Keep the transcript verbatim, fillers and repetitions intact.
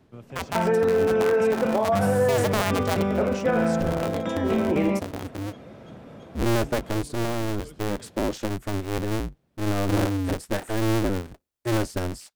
That comes to mind is the expulsion from Eden. You know, that it's the end of innocence.